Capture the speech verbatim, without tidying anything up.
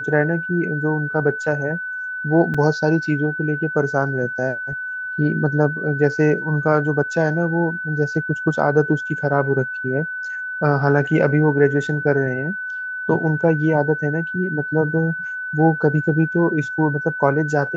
रहा है ना कि जो उनका बच्चा है वो बहुत सारी चीजों को लेके परेशान रहता है। कि मतलब जैसे उनका जो बच्चा है ना वो जैसे कुछ कुछ आदत उसकी खराब हो रखी है। अ, हालांकि अभी वो ग्रेजुएशन कर रहे हैं। तो उनका ये आदत है ना कि मतलब वो कभी कभी तो स्कूल मतलब कॉलेज जाते